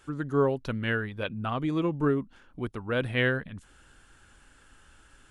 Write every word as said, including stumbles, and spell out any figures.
for the girl to marry that knobby little brute with the red hair and